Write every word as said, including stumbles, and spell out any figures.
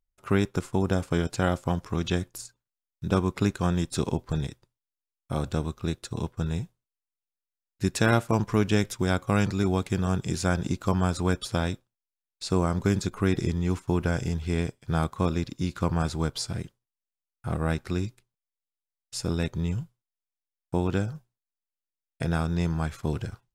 create the folder for your Terraform project. Double click on it to open it. I'll double click to open it. The Terraform project we are currently working on is an e-commerce website. So I'm going to create a new folder in here and I'll call it e-commerce website. I'll right click, select new folder, and I'll name my folder.